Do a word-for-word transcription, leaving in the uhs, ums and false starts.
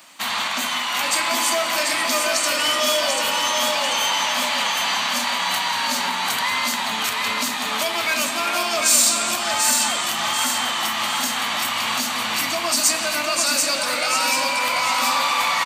Échame un fuerte grito de este lado. Póngame las manos. ¿Y cómo se siente la raza de este otro lado?